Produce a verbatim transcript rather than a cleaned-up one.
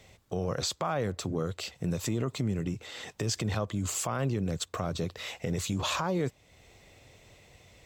or aspire to work in the theater community, this can help you find your next project. And if you hire